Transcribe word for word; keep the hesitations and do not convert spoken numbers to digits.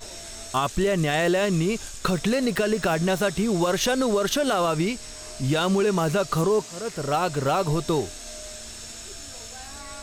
आपल्या न्यायालयांनी खटले निकाली काढण्यासाठी वर्षानुवर्ष लावावी, यामुळे माझा खरोखरच राग राग होतो.